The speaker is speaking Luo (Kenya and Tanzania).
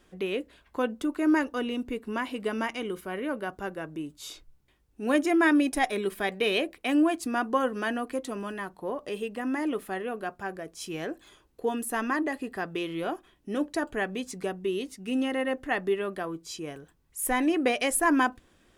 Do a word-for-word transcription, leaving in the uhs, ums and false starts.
adek kod tuke mag Olimpik ma higa mar aluf ariyo gi apar gi abich. Ng'weje ma mita eluf adek en ng'wech mabor manoketo Monaco e higa mar aluf ariyo gi apar gi achiel kuom saa mar dakika abiriyo nukta prabich gi abich gi nyiriri prabiriyo gi auchiel. Sani be e saa ma